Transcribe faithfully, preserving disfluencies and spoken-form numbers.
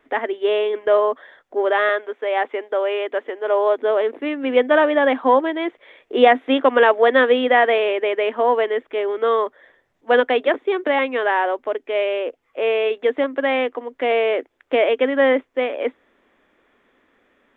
está riendo, curándose, haciendo esto, haciendo lo otro, en fin, viviendo la vida de jóvenes y así como la buena vida de, de, de jóvenes que uno, bueno, que yo siempre he añorado, porque eh, yo siempre como que, que he querido este, este